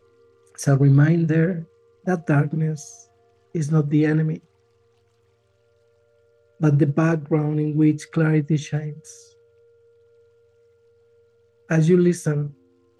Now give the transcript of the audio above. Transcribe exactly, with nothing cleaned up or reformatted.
It's a reminder that darkness is not the enemy, but the background in which clarity shines. As you listen,